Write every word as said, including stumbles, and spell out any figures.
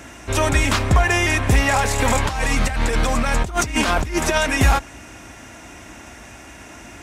चोनी बड़ी थी आशिक व्यापारी जट दोना चोनी दी जान यार